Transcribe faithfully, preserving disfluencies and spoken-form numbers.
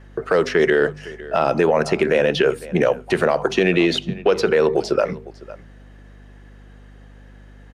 a pro trader, uh, they want to take advantage of, you know, different opportunities, what's available to them.